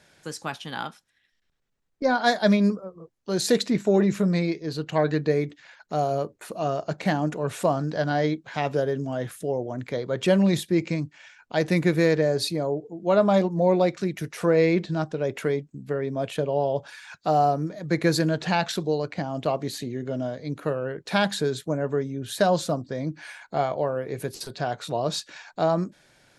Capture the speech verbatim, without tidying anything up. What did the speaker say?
this question of. Yeah, I, I mean, sixty forty for me is a target date uh, uh, account or fund, and I have that in my four oh one k. But generally speaking, I think of it as, you know, what am I more likely to trade? Not that I trade very much at all, um, because in a taxable account, obviously you're going to incur taxes whenever you sell something, uh, or if it's a tax loss. Um,